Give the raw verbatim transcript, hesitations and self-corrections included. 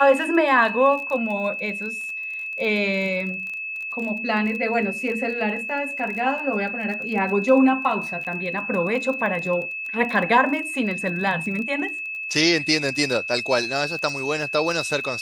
A veces me hago como esos, eh, como planes de, bueno, si el celular está descargado, lo voy a poner a- y hago yo una pausa, también aprovecho para yo recargarme sin el celular, ¿sí me entiendes? Sí, entiendo, entiendo, tal cual. No, eso está muy bueno, está bueno ser